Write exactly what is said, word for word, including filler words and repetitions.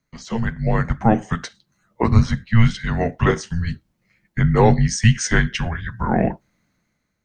Some admired the prophet, others accused him of blasphemy, and now he seeks sanctuary abroad.